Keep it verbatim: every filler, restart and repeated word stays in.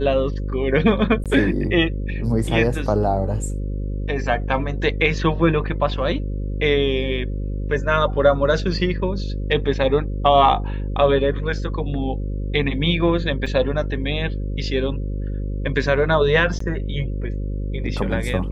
lado oscuro. Sí, eh, muy sabias entonces, palabras. Exactamente, eso fue lo que pasó ahí. Eh, pues nada, por amor a sus hijos, empezaron a, a ver el resto como enemigos, empezaron a temer, hicieron, empezaron a odiarse y pues inició la guerra.